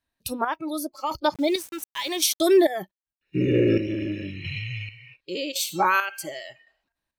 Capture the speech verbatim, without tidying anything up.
Tomatensoße braucht noch mindestens eine Stunde. Hm. Ich warte.